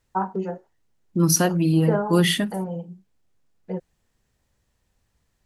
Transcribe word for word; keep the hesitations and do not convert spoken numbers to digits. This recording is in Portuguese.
Ah, já. Não sabia. Então, Poxa. é,